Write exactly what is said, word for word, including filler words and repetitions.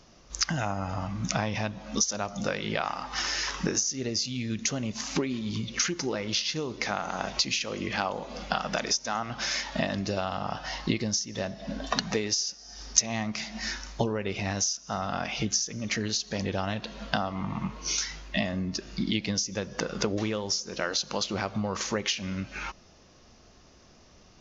um, I had set up the uh, the Z S U twenty-three triple A Shilka to show you how uh, that is done, and uh, you can see that this tank already has uh, heat signatures painted on it, um, and you can see that the, the wheels that are supposed to have more friction